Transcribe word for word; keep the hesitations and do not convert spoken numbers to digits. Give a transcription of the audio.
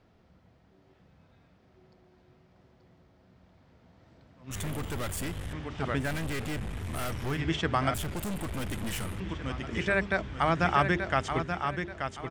অনুষ্ঠান করতে পারছি। আপনি জানেন যে এটি বহির্বিশ্বে বাংলাদেশের প্রথম কূটনৈতিক মিশন। কূটনৈতিক এটার একটা আলাদা আবেগ কাজ আলাদা আবেগ কাজ